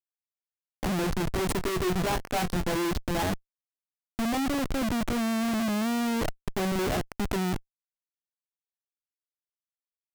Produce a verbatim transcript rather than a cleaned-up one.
and this is basically the exact process I used for that. And then I'm going to be bringing in a new assembly of keeping